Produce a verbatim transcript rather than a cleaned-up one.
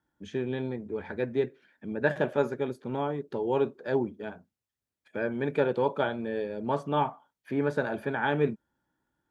machine learning والحاجات ديّة أمّا دخّل فيها الذكاء الاصطناعي اتطوّرت أوي يعني، فاهم؟ مين كان يتوقع إن مصنع فيه مثلًا ألفين عامل